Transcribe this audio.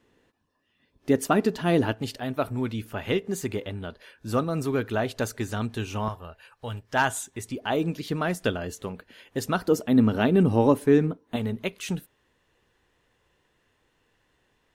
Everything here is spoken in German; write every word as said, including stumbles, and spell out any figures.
Der zweite Teil hat nicht einfach nur die Verhältnisse geändert, sondern sogar gleich das gesamte Genre. Und das ist die eigentliche Meisterleistung. Es macht aus einem reinen Horrorfilm einen Actionfilm